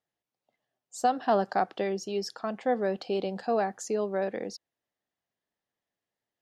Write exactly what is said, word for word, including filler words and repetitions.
Some helicopters use contra-rotating coaxial rotors.